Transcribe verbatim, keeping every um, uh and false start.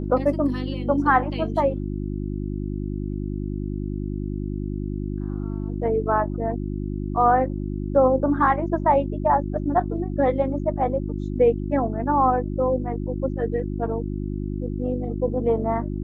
तो फिर जैसे तुम घर लेने से ना तुम्हारी तो सही। टेंशन। हाँ, सही बात है। और तो तुम्हारी सोसाइटी के आसपास मतलब तुमने घर लेने से पहले कुछ देखे होंगे ना, और तो मेरे को कुछ सजेस्ट करो क्योंकि मेरे को भी लेना है।